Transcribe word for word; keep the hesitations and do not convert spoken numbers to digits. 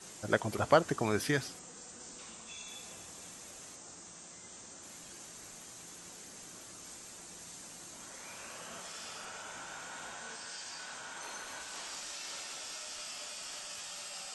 La contraparte, como decías.